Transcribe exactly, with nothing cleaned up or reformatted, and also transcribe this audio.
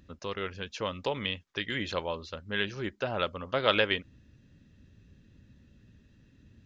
organisatsioon Tommi tegi ühisavalduse, mille juhib tähelepanu väga levinud